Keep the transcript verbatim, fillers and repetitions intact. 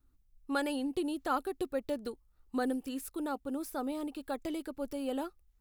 మన ఇంటిని తాకట్టు పెట్టొద్దు. మనం తీసుకున్న అప్పును సమయానికి కట్టలేకపోతే ఎలా?